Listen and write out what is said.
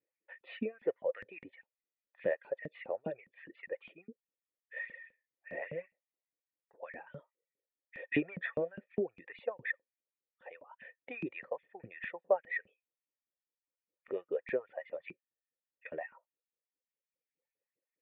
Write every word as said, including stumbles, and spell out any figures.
青子跑到弟弟家，在他家墙外面仔细的听。哎，果然啊，里面传来妇女的笑声，还有啊弟弟和妇女说话的声音。哥哥这才相信，原来啊